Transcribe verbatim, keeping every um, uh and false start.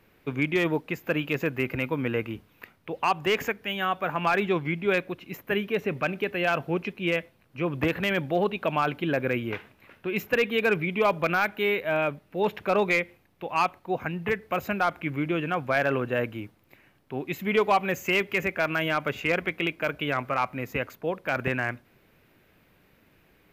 तो वीडियो है वो किस तरीके से देखने को मिलेगी। तो आप देख सकते हैं यहाँ पर हमारी जो वीडियो है कुछ इस तरीके से बन के तैयार हो चुकी है, जो देखने में बहुत ही कमाल की लग रही है। तो इस तरह की अगर वीडियो आप बना के पोस्ट करोगे तो आपको हंड्रेड परसेंट आपकी वीडियो जो ना वायरल हो जाएगी। तो इस वीडियो को आपने सेव कैसे करना है, यहाँ पर शेयर पे क्लिक करके यहाँ पर आपने इसे एक्सपोर्ट कर देना है।